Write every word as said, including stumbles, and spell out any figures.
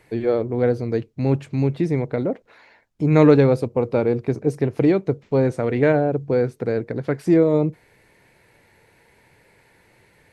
yo lugares donde hay mucho, muchísimo calor y no lo llego a soportar. El que es, es que el frío te puedes abrigar, puedes traer calefacción.